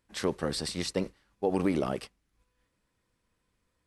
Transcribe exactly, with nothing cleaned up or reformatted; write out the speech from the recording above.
natural process. You just think, what would we like?